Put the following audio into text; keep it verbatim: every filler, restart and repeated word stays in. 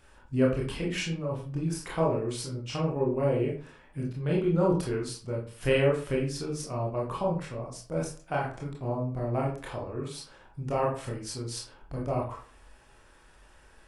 the application of these colors in a general way, it may be noticed that fair faces are by contrast best acted on by light colors, and dark faces by dark.